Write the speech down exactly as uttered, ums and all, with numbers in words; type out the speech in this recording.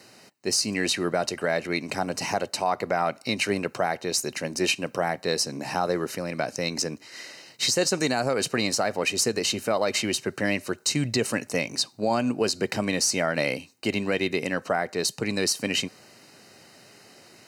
the seniors who were about to graduate and kind of had to talk about entry into practice, the transition to practice, and how they were feeling about things. And she said something I thought was pretty insightful. She said that she felt like she was preparing for two different things. One was becoming a C R N A, getting ready to enter practice, putting those finishing